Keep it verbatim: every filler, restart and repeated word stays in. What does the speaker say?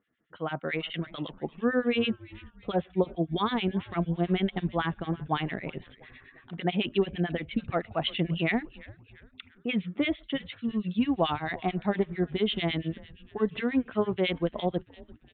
collaboration with a local brewery, plus local wine from women and Black-owned wineries. I'm going to hit you with another two-part question here. Is this just who you are and part of your vision, or during COVID with all the